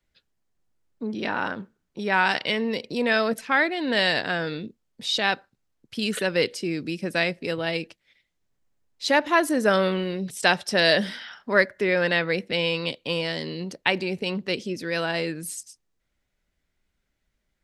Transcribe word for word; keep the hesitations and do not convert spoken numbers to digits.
Yeah. Yeah. And, you know, it's hard in the um Shep piece of it too, because I feel like Shep has his own stuff to work through and everything. And I do think that he's realized